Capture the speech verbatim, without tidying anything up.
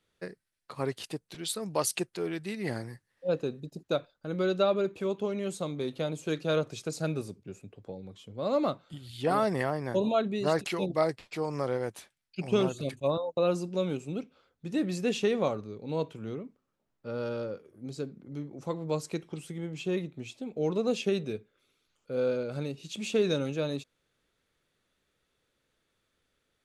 e, hareket ettiriyorsun ama baskette öyle değil yani. Evet, evet, bir tık da hani böyle daha böyle pivot oynuyorsan belki hani sürekli her atışta sen de zıplıyorsun topu almak için falan ama hani Yani aynen. normal bir işte Belki o belki onlar evet. Onlar bir şutörsen tık. falan o kadar zıplamıyorsundur. Bir de bizde şey vardı, onu hatırlıyorum. Ee, mesela bir, ufak bir basket kursu gibi bir şeye gitmiştim. Orada da şeydi. Ee, hani hiçbir şeyden önce hani